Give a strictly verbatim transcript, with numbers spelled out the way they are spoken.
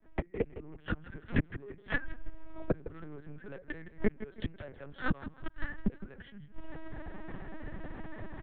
Selected interesting items from the collection.